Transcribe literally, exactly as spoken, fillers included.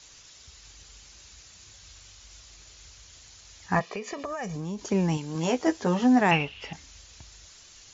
А ты соблазнительный, мне это тоже нравится.